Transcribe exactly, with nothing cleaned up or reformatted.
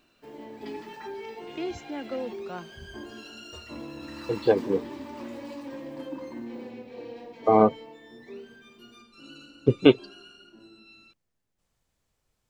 Песня голубка. Дякую. А...